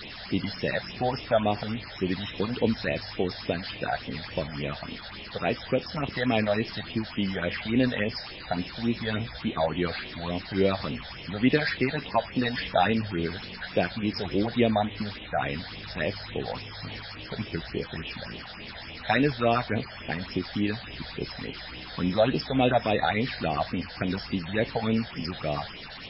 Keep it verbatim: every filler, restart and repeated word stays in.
den Selbstbewusstsein sowie die rundum Selbstbewusstseinsstärken informieren. Bereits kurz nachdem mein neues YouTube-Video erschienen ist, kannst du hier die Audiospur hören. Nur wie der stete Tropfen den Stein höhlt, stärken diese Rohdiamanten dein Selbstbewusstsein. Zum Glück sehr viel schnell. Keine Sorge, kein zu viel gibt es nicht. Und solltest du mal dabei einschlafen, kann das die Wirkungen sogar